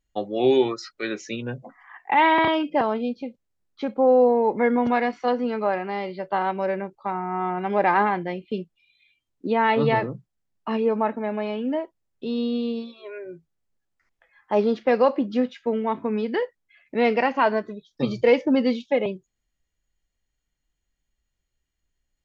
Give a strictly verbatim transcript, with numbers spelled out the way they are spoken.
almoço, coisa assim, né? É, então, a gente, tipo, meu irmão mora sozinho agora, né? Ele já tá morando com a namorada, enfim. E aí, a- Aham. aí eu moro com a minha mãe ainda. E aí a gente pegou, pediu, tipo, uma comida. É engraçado, né? Teve que pedir três comidas diferentes.